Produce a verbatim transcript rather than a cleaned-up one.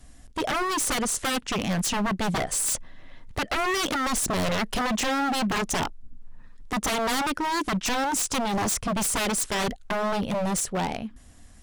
The only satisfactory answer would be this, that only in this manner can a dream be built up, that dynamically the dream stimulus can be satisfied only in this way.